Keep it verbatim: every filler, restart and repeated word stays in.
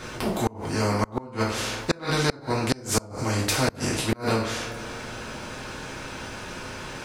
huko ya magonjwa yanaendelea kuongeza mahitaji ya kibinadamu